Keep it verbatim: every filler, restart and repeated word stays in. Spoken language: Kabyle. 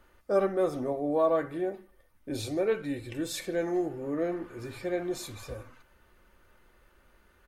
Arma d Newwara-agi, yezmer ad yeglu s kra n wuguren di kra n yisebtar.